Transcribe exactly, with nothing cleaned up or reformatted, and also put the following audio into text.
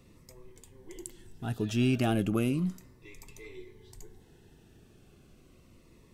Michael G down to Dwayne.